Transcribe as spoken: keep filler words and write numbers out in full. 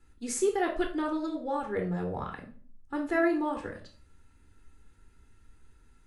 You see that I put not a little water in my wine. I'm very moderate.